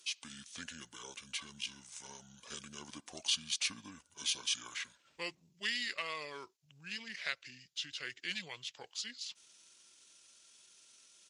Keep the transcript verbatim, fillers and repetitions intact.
be thinking about in terms of um, handing over the proxies to the association? Well, we are really happy to take anyone's proxies.